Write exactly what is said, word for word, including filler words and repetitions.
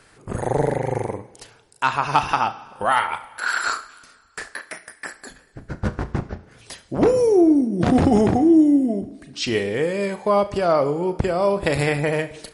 Ahahaha. Woo! 雪花飘飘，嘿嘿嘿。